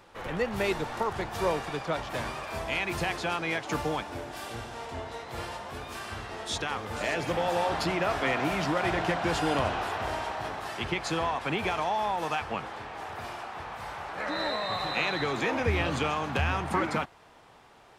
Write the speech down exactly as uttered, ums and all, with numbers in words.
and then made the perfect throw for the touchdown. And he tacks on the extra point. Stout has the ball all teed up, and he's ready to kick this one off. He kicks it off, and he got all of that one. And it goes into the end zone, down for a touchdown.